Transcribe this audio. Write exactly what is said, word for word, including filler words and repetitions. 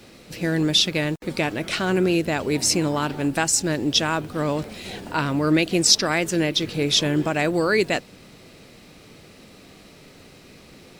Here in Michigan, we've got an economy that we've seen a lot of investment and job growth. Um, we're making strides in education, but I worry that